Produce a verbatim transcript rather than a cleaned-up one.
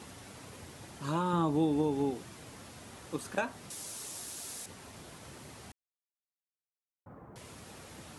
हाँ वो वो वो उसका